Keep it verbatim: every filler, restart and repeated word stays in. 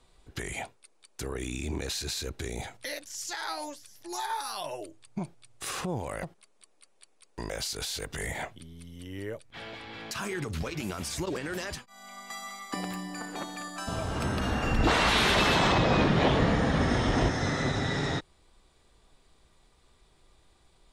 Three, Mississippi. It's so slow. Four, Mississippi. Yep. Tired of waiting on slow internet?